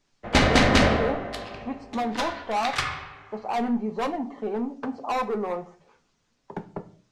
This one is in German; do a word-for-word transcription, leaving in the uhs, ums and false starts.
Schwitzt man so stark, dass einem die Sonnencreme ins Auge läuft.